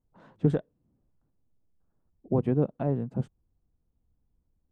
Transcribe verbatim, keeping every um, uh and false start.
就是我觉得 i 人他